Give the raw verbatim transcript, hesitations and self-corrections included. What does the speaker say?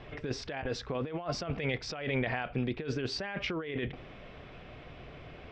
the status quo. They want something exciting to happen because they're saturated